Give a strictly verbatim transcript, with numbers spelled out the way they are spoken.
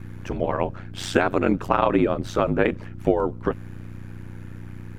tomorrow, seven and cloudy on Sunday for